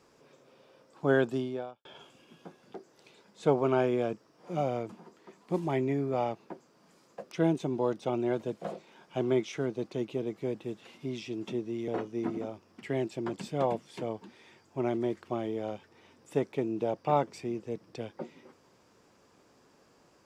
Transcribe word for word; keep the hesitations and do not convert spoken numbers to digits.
where the uh, so when I uh, uh, put my new uh, transom boards on there, that I make sure that they get a good adhesion to the uh, the uh, transom itself. So when I make my uh, thickened epoxy, that uh,